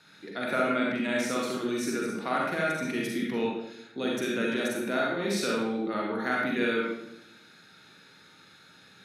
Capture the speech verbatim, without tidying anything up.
I thought it might be nice to also release it as a podcast in case people like to digest it that way. So uh, we're happy to